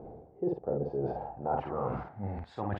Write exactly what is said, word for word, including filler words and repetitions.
his premises, not your own. Mm, so much